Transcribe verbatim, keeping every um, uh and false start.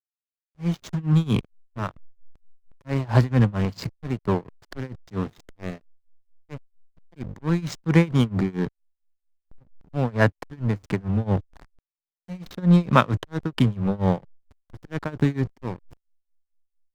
最初に、まあ、使い始める前にしっかりとストレッチをして、で、やっぱりボイストレーニングもやってるんですけども、最初に、まあ、歌う時にも、どちらかというと